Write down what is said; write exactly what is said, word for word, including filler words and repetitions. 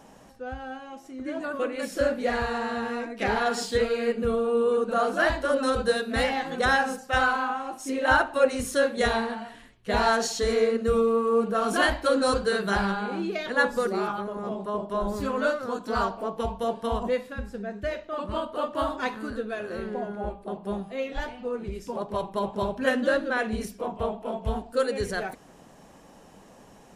Pour il se vient cacher nous dans un tonneau de mer. Gaspard, si la police vient cacher nous dans un tonneau de vin. Hier la police pom, pom, pom, sur le trottoir, pom, pom, pom, pom. Les femmes se battaient pom, pom, pom, pom, à coups de balai, pom, pom, pom, pom. Et la police pom, pom, pom, pom, pleine de malice, pom, pom, pom, pom, collait des affaires.